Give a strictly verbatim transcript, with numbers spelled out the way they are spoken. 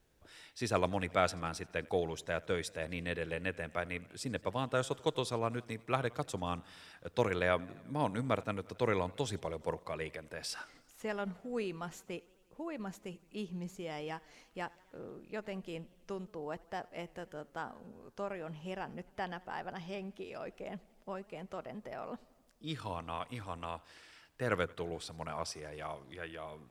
sisällä moni pääsemään sitten kouluista ja töistä ja niin edelleen eteenpäin, niin sinnepä vaan, tai jos olet kotosalla nyt, niin lähde katsomaan torille, ja mä oon ymmärtänyt, että torilla on tosi paljon porukkaa liikenteessä. Siellä on huimasti, huimasti ihmisiä, ja, ja jotenkin tuntuu, että, että tota, tori on herännyt tänä päivänä henkiin oikein, oikein todenteolla. Ihanaa, ihanaa. Tervetuloa semmoinen asia, ja, ja, ja